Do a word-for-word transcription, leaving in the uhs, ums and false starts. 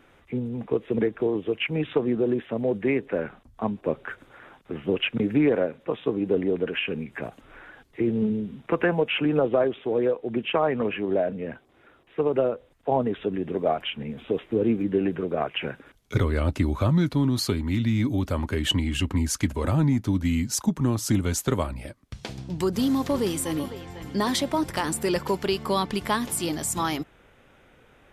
In kot sem rekel, z očmi so videli samo dete, ampak z očmi vere pa so videli odrešenika. In potem odšli nazaj v svoje običajno življenje. Seveda, oni so bili drugačni in so stvari videli drugače. Rojaki v Hamiltonu so imeli v tamkajšnji župnijski dvorani tudi skupno silvestrovanje. Bodimo povezani. Naše podcaste lahko preko aplikacije na svojem